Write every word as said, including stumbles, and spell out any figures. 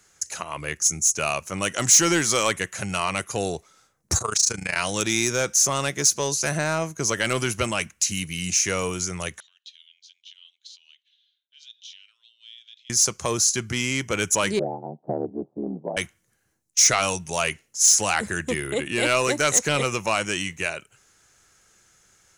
comics and stuff. And like, I'm sure there's a, like a canonical personality that Sonic is supposed to have. Because like, I know there's been like T V shows and like cartoons and junk. So like, there's a general way that he's supposed to be, but it's like, yeah, it kind of just seems like childlike slacker dude, you know, like that's kind of the vibe that you get.